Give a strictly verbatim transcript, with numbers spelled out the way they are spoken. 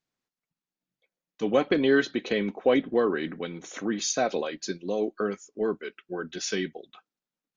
The weaponeers became quite worried when three satellites in low Earth orbit were disabled.